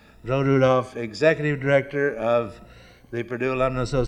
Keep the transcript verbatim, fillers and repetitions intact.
Joe Rudolph, Executive Director of the Purdue Alumni Association.